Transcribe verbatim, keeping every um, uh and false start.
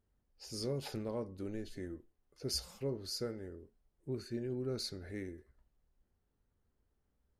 Teẓriḍ tenɣa-d ddunit-iw, tessexṛeb ussan-iw, ur tini ula samḥ-iyi.